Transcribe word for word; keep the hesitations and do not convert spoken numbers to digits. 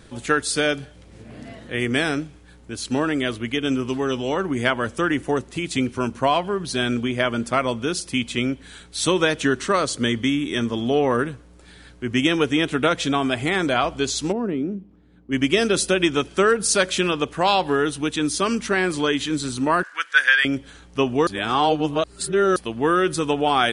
The church said, Amen. Amen. This morning, as we get into the Word of the Lord, we have our thirty-fourth teaching from Proverbs, and we have entitled this teaching, So That Your Trust May Be in the Lord. We begin with the introduction on the handout. This morning, we begin to study the third section of the Proverbs, which in some translations is marked with the heading, The Words, the words of the wise.